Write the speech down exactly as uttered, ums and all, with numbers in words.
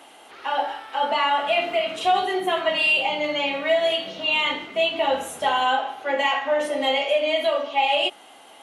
uh, about if they've chosen somebody and then they really can't think of stuff for that person, that it, it is okay.